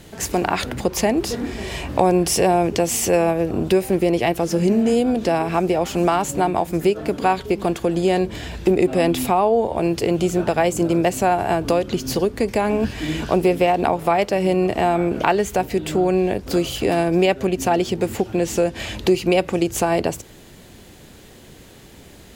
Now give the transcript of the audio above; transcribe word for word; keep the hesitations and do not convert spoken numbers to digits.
Von acht Prozent und äh, das äh, dürfen wir nicht einfach so hinnehmen. Da haben wir auch schon Maßnahmen auf den Weg gebracht. Wir kontrollieren im Ö P N V und in diesem Bereich sind die Messer äh, deutlich zurückgegangen und wir werden auch weiterhin ähm, alles dafür tun, durch äh, mehr polizeiliche Befugnisse, durch mehr Polizei, dass